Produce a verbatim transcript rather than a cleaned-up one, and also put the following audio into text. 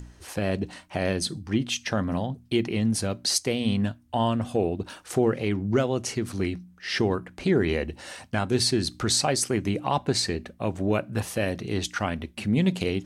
Fed has reached terminal, it ends up staying on hold for a relatively short period. Now, this is precisely the opposite of what the Fed is trying to communicate